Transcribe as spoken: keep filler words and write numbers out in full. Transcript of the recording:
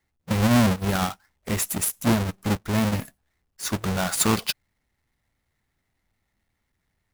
neniu ja estis tiom pli plene sub la sorĉo